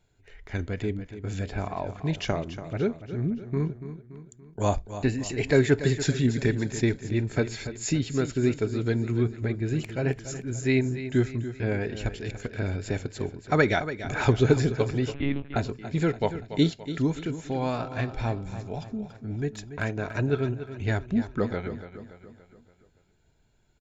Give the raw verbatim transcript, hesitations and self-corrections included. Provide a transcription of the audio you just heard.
Kann bei dem Wetter auch nicht schaden. Warte. Mhm. Oh, das ist echt, glaube ich, ein bisschen zu viel Vitamin C. Jedenfalls verziehe ich immer das Gesicht. Also wenn du mein Gesicht gerade hättest sehen dürfen, äh, ich habe es echt äh, sehr verzogen. Aber egal, darum soll es jetzt auch nicht gehen. Also, wie versprochen, ich durfte vor ein paar Wochen mit einer anderen ja, Buchbloggerin